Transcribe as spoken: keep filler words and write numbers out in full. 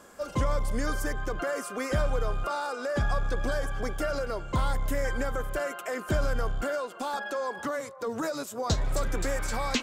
Drugs, music, the bass, we ill with them. Fire lit up the place, we killing them. I can't never fake, ain't feeling them. Pills popped, oh I'm great, the realest one. Fuck the bitch hard.